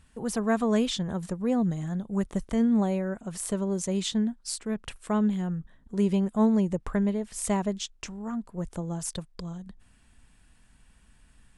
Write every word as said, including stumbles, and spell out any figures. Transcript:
It was a revelation of the real man with the thin layer of civilization stripped from him, leaving only the primitive savage drunk with the lust of blood.